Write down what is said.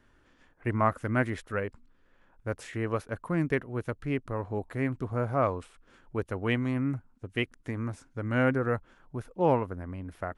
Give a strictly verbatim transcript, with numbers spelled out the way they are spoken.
remarked the magistrate, that she was acquainted with the people who came to her house, with the women, the victims, the murderer, with all of them in fact.